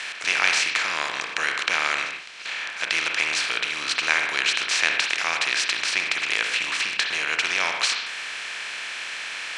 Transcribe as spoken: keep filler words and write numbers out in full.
The icy calm broke down. Adela Pingsford used language that sent the artist instinctively a few feet nearer to the ox.